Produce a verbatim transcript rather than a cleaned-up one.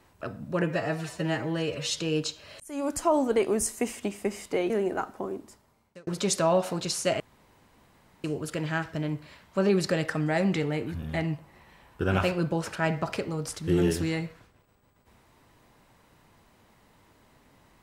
what a bit of everything at a later stage. So you were told that it was fifty fifty at that point? It was just awful, just sitting see what was going to happen and whether he was going to come round really. Yeah. And but then I think we both cried bucket loads, to be yeah. honest with you.